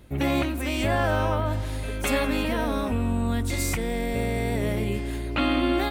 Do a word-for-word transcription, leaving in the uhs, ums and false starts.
Big for you. Tell me oh, what you say.